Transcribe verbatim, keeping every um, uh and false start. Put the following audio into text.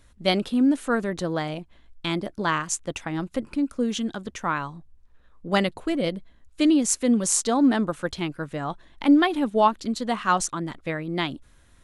Then came the further delay, and at last the triumphant conclusion of the trial. When acquitted, Phineas Finn was still member for Tankerville and might have walked into the House on that very night.